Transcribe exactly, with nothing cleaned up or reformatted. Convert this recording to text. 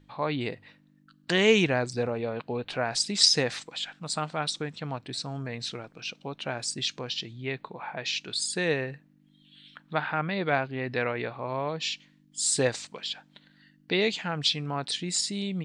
های غیر از ذرایع قطر اصلیش صفر باشن. مثلا فرض کنید که ماتریسمون به این صورت باشه، قطر اصلیش باشه یک و هشت و سه و همه بقیه درایه هاش صفر باشن. به یک همچین ماتریسی